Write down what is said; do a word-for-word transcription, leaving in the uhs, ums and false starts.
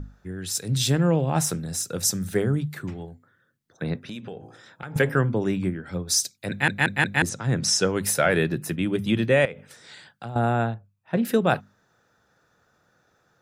and general awesomeness of some very cool plant people. I'm Vikram Baliga, your host, and, and, and, and, and I am so excited to be with you today. Uh, how do you feel about